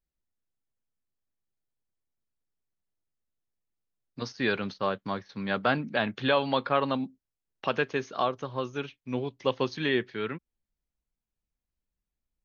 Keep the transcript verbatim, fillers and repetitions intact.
Nasıl yarım saat maksimum ya? Ben yani pilav, makarna, patates artı hazır nohutla fasulye yapıyorum.